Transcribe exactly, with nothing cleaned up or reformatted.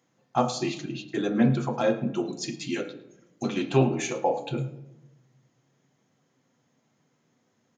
absichtlich Elemente vom Altentum zitiert und liturgische Orte.